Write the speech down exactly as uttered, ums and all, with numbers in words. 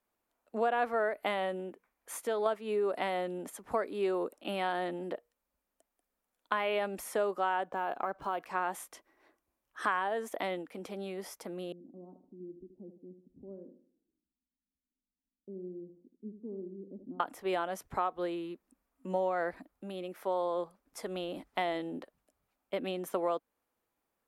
whatever and still love you and support you. And I am so glad that our podcast has and continues to mean a lot to you, because your support is equally, if not, to be honest, probably more meaningful to me, and it means the world.